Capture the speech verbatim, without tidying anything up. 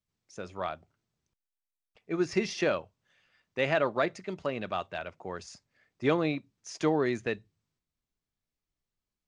says Rod. It was his show. They had a right to complain about that, of course. The only stories that